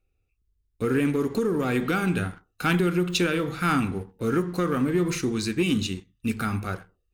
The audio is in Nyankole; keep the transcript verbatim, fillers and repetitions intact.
Orurembo rukuru rwa Uganda kandi oruri kukirayo obuhango oruri kukorerwamu eby'obushubuzi bingi ni Kampala.